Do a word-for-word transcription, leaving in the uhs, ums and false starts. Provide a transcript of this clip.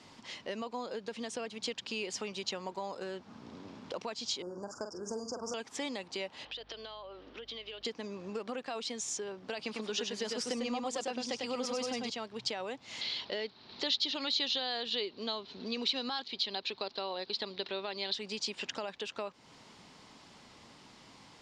Mogą dofinansować wycieczki swoim dzieciom, mogą opłacić na przykład zajęcia pozalekcyjne, gdzie przedtem no, rodziny wielodzietne borykały się z brakiem funduszy, w związku z tym nie mogły zapewnić takiego rozwoju swoim dzieciom, jakby chciały. Też cieszono się, że, że no, nie musimy martwić się na przykład o jakieś tam deprawowanie naszych dzieci w przedszkolach czy szkołach.